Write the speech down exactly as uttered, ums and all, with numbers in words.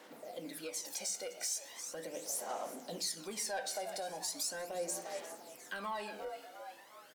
end-of-year statistics, whether it's um, and some research they've done or some surveys. And I